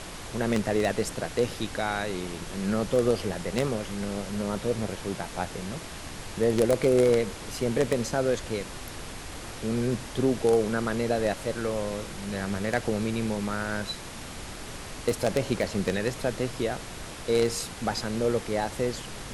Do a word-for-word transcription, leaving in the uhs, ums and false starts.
una mentalidad estratégica y no todos la tenemos, no, no a todos nos resulta fácil, ¿no? Entonces yo lo que siempre he pensado es que un truco, una manera de hacerlo de la manera como mínimo más estratégica, sin tener estrategia, es basando lo que haces